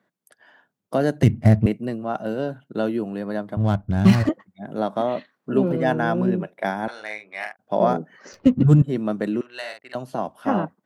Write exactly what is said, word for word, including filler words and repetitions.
ก็จะติดแอกนิดหนึ่งว่า เออ เราอยู่โรงเรียนประจำจังหวัดนะ อะไรอย่างเงี้ย เราก็อืลูกพญานาคหมื่นเหมืม อนกัน อะไรอย่างเงี้ย เพราโอะ้ ว่ารุ่นฮิมมันเป็นรุ่นแรกที่ต้องสอบเขค้า ่ะ